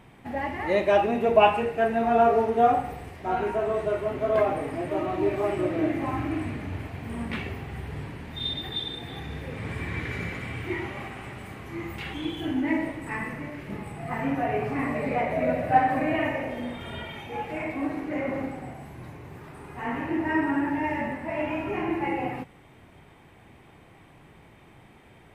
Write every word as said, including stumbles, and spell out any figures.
एक आदमी जो बातचीत करने वाला रुक जाओ, बाकी सब लोग दर्शन करो आगे, नहीं तो मंदिर बंद हो जाएगा।